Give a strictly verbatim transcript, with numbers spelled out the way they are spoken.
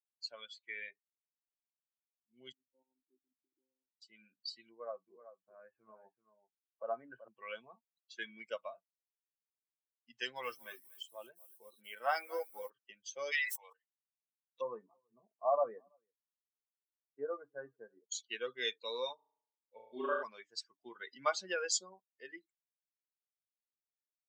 sabes que muy sin, sin lugar a dudas, eso no, eso no, para mí no es un problema, soy muy capaz y tengo los medios, ¿vale? Por mi rango, por quién soy, por todo y más, ¿no? Ahora bien, quiero que seáis serios, quiero que todo ocurra cuando dices que ocurre. Y más allá de eso, Eric,